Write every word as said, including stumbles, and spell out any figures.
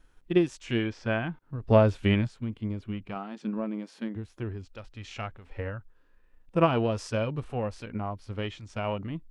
"It is true, sir," replies Venus, winking his weak eyes and running his fingers through his dusty shock of hair, "that I was so before certain observations soured me.